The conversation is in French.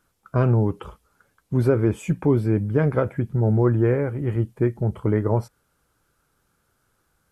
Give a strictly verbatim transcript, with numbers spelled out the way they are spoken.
Un autre: Vous avez supposé bien gratuitement Molière irrité contre les grands seigneurs.